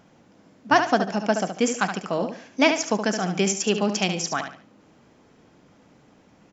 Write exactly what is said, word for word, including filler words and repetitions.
But for the purpose of this article, let's focus on this table tennis one.